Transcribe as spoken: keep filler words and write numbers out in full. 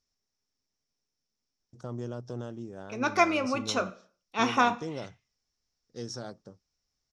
Cambie la tonalidad Que no ni cambie nada, sino mucho. lo Ajá. mantenga. Exacto.